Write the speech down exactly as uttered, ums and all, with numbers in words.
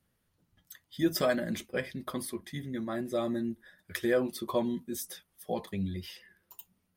Hier zu einer entsprechend konstruktiven gemeinsamen Erklärung zu kommen, ist vordringlich.